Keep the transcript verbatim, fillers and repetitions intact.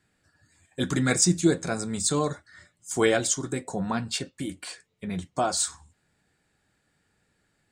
El primer sitio de transmisor fue al sur de Comanche Peak, en El Paso.